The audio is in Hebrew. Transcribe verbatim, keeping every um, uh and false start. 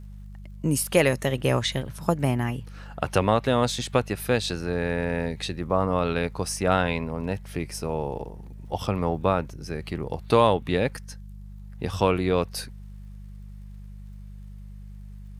נזכה ליותר רגעי אושר, לפחות בעיניי. את אמרת לי ממש משפט יפה, שזה כשדיברנו על כוס יין, או נטפליקס, או אוכל מעובד, זה כאילו אותו האובייקט יכול להיות